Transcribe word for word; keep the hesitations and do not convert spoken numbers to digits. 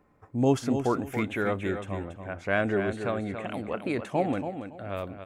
most important feature of the atonement. Pastor Andrew was telling you kind of what the atonement um,